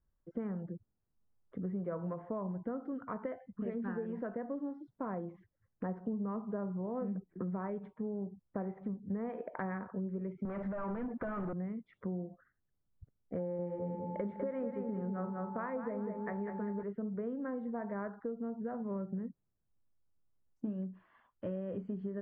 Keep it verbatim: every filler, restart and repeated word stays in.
Sendo, tipo assim, de alguma forma, tanto até, porque a gente vê Reparo. isso até pelos nossos pais, mas com os nossos avós Hum, vai, tipo, parece que, né, a- o envelhecimento vai aumentando, né? Tipo, é, é É diferente, assim, diferente, os assim, os nossos nossos pais pais ainda, ainda, ainda estão ainda envelhecendo bem mais devagar do que os nossos avós, né? sim. É, esses dias